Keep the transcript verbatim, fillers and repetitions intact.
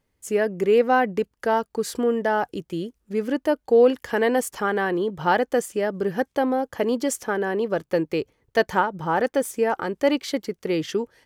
स्य गेव्रा, डिप्का, कुस्मुण्डा इति विवृत कोल् खननस्थानानि भारतस्य बृहत्तम खनिजस्थानानि वर्तन्ते तथा भारतस्य अन्तरिक्षचित्रेषु